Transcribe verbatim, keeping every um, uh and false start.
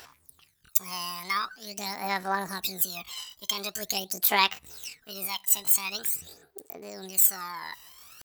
And now you have a lot of options here. You can duplicate the track with these accent settings on this uh,